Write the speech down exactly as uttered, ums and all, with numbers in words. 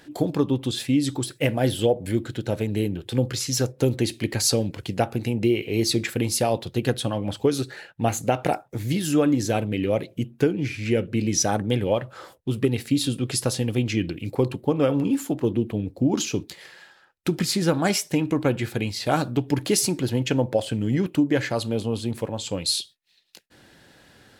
Com produtos físicos é mais óbvio que tu tá vendendo, tu não precisa tanta explicação, porque dá para entender, esse é o diferencial, tu tem que adicionar algumas coisas, mas dá para visualizar melhor e tangibilizar melhor os benefícios do que está sendo vendido. Enquanto quando é um infoproduto ou um curso, tu precisa mais tempo para diferenciar do porquê simplesmente eu não posso ir no YouTube e achar as mesmas informações.